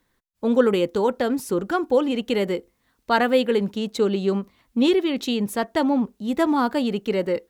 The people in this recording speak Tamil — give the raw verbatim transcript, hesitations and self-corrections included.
உங்களுடைய தோட்டம் சொர்க்கம் போல் இருக்கிறது. பறவைகளின் கீச்சொலியும், நீர்வீழ்ச்சியின் சத்தமும் இதமாக இருக்கிறது.